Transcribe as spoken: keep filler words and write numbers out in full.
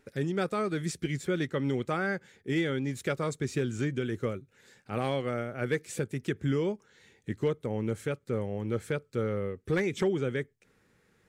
animateur de vie spirituelle et communautaire et un éducateur spécialisé de l'école. Alors, euh, avec cette équipe-là, écoute, on a fait, on a fait euh, plein de choses avec